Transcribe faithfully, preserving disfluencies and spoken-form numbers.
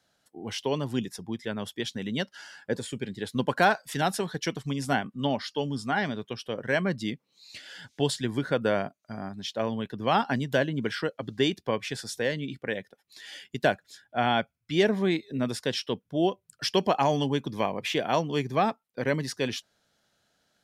во что она выльется, будет ли она успешной или нет, это супер интересно. Но пока финансовых отчетов мы не знаем. Но что мы знаем, это то, что Remedy после выхода, значит, Alan Wake два, они дали небольшой апдейт по вообще состоянию их проектов. Итак, первый, надо сказать, что по, что по Alan Wake два. Вообще, Alan Wake два, Remedy сказали, что